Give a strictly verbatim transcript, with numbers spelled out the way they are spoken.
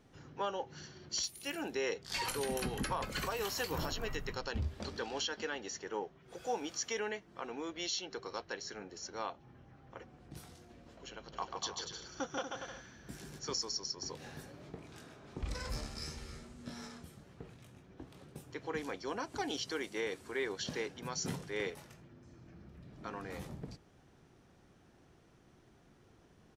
まあ、あの知ってるんで、えっとまあ、バイオセブン初めてって方にとっては申し訳ないんですけど、ここを見つけるね、あのムービーシーンとかがあったりするんですが、あれここじゃなかった、あ、こっちだ、こっちだ。そうそうそうそうそう。で、これ今夜中に一人でプレイをしていますので、あのね、